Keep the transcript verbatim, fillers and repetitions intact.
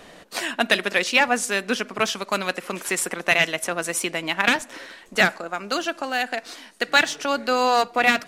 Анатолій Петрович, я вас дуже попрошу виконувати функції секретаря для цього засідання. Гаразд? Дякую вам дуже, колеги. Тепер щодо порядку